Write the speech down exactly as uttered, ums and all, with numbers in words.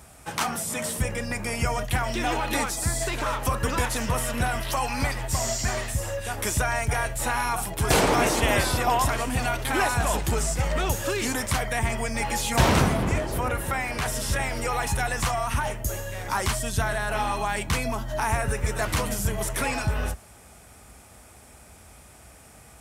I'm a six-figure nigga, yo, I count no digits. Fuck a bitch and bust a nut in four minutes. Cause I ain't got time for pussy. My shit, I'm type, I'm hitting all kinds of pussy. You the type that hang with niggas you don't like. For the fame, that's a shame, your lifestyle is all hype. I used to drive that all white Beamer. I had to get that pussy, it was cleaner.